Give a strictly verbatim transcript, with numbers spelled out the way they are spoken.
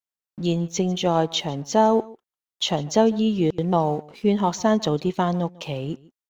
現正在長洲長洲醫院路勸學生早啲返屋企。